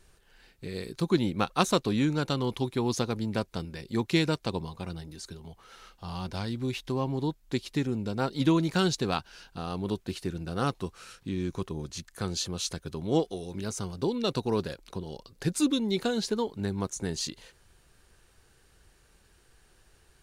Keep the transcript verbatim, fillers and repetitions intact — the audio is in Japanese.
えー、特に、まあ、朝と夕方の東京大阪便だったんで余計だったかもわからないんですけども、あだいぶ人は戻ってきてるんだな、移動に関してはあ戻ってきてるんだなということを実感しましたけども、皆さんはどんなところでこの鉄分に関しての年末年始